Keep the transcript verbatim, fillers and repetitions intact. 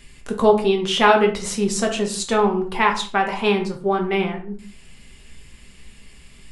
The Colchians shouted to see such a stone cast by the hands of one man.